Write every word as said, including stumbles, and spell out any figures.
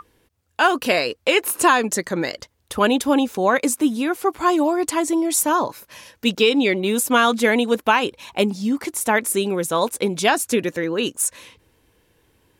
Okay, it's time to commit. twenty twenty-four is the year for prioritizing yourself. Begin your new smile journey with Byte, and you could start seeing results in just two to three weeks.